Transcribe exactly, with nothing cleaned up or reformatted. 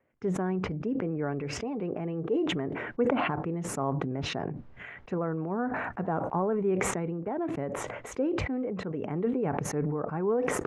designed to deepen your understanding and engagement with the Happiness Solved mission. To learn more about all of the exciting benefits, stay tuned until the end of the episode where I will explain